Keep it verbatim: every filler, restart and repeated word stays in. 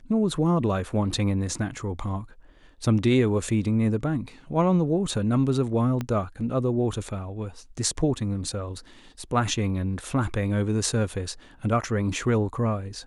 Nor was wildlife wanting in this natural park. Some deer were feeding near the bank, while on the water numbers of wild duck and other waterfowl were disporting themselves, splashing and flapping over the surface and uttering shrill cries.